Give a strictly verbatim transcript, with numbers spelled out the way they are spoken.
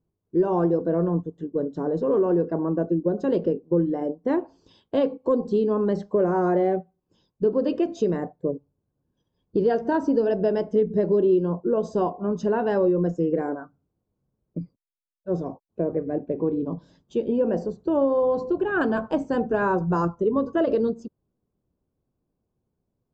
l'olio, però non tutto il guanciale, solo l'olio che ha mandato il guanciale che è bollente e continuo a mescolare. Dopodiché ci metto, in realtà si dovrebbe mettere il pecorino, lo so, non ce l'avevo, io ho messo il grana, lo so, però che va il pecorino. Ci- io ho messo sto, sto grana e sempre a sbattere, in modo tale che non si